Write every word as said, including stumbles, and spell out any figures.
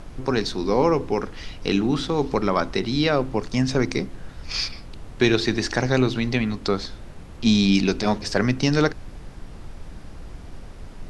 por el sudor o por el uso o por la batería o por quién sabe qué, pero se descarga a los veinte minutos y lo tengo que estar metiendo a la